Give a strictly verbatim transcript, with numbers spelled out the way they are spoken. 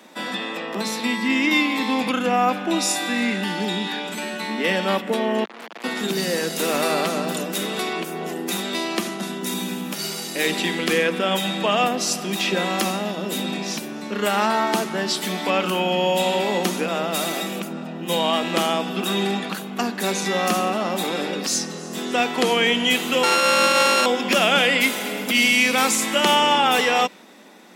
Посреди дубра пустынных не напомнит лето. Этим летом постучалась радость у порога, но она вдруг оказалась такой недолгой и растаяла.